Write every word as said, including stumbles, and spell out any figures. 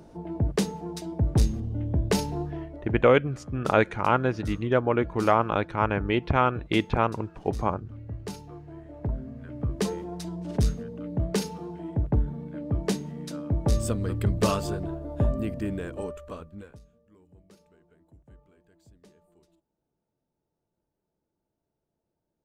Die bedeutendsten Alkane sind die niedermolekularen Alkane Methan, Ethan und Propan. Samejkem blázen, nikdy neodpadne.